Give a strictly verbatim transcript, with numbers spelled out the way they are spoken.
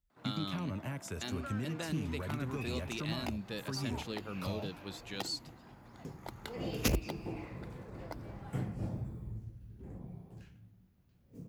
You can um, count on access and, to a committed and then team they ready kind of to go the extra mile. End that essentially you. Her motive Call. Was just.